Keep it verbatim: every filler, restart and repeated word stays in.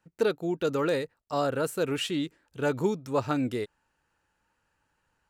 ಚಿತ್ರಕೂಟದೊಳೆ ಆ ರಸ ಋಷಿ ರಘೂದ್ವಹಂಗೆ